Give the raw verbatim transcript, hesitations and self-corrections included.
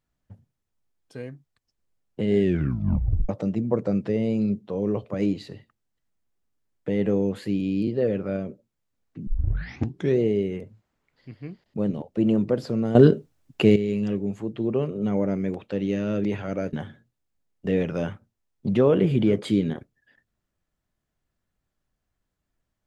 Sí. eh, bastante importante en todos los países. Pero sí, de verdad, que, Ujú. bueno, opinión personal, que en algún futuro, ahora me gustaría viajar a China, de verdad. Yo elegiría China.